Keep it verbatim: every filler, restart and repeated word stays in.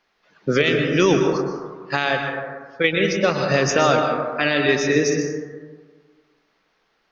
When Luke had finished the hazard analysis,